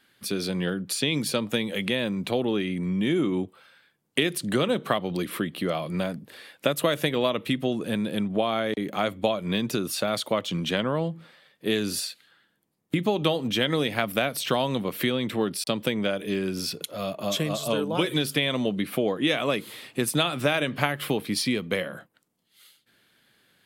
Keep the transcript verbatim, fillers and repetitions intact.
and you're seeing something, again, totally new, it's going to probably freak you out. And that that's why I think a lot of people, and, and why I've bought into Sasquatch in general, is people don't generally have that strong of a feeling towards something that is uh, a, a, a witnessed animal before. Yeah, like, it's not that impactful if you see a bear.